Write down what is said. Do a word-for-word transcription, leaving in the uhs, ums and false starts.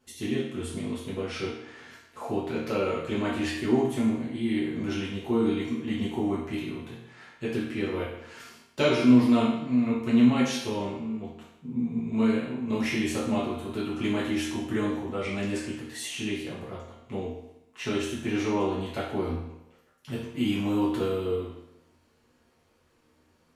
десять лет плюс-минус небольшой ход. Это климатические оптимумы и межледниковые ледниковые периоды. Это первое. Также нужно понимать, что вот, мы научились отматывать вот эту климатическую пленку даже на несколько тысячелетий обратно. Ну, человечество переживало не такое. И мы вот э,